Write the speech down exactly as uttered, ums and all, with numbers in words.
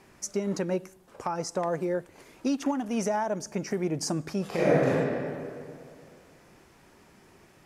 mixed in to make pi star here. Each one of these atoms contributed some p character.